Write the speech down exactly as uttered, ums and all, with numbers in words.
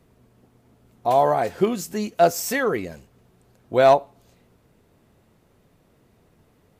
All right, who's the Assyrian? Well,